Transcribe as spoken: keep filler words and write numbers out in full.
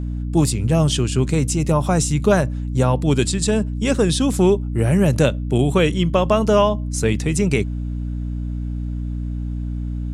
不仅让叔叔可以戒掉坏习惯，腰部的支撑也很舒服，软软的，不会硬邦邦的哦，所以推荐给